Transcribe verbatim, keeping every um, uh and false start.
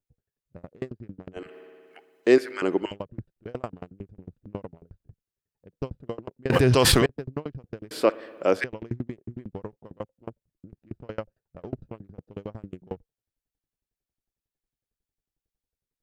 tämä ensimmäinen, ensimmäinen, kun me ollaan pystytty elämään niin sanotusti normaalisti. Että tuossa kun miettii, tuossa Noise-hotellissa, ää, siellä oli hyvin, hyvin porukkaa katsomassa isoja, ja Uppsalangissa oli vähän niin kuin